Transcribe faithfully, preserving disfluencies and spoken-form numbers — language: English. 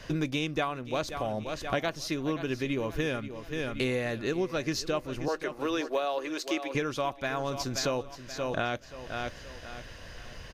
in the game down in West Palm. I got to see a little bit of video of him, and it looked like his stuff was working really well. He was keeping hitters off balance, and so uh,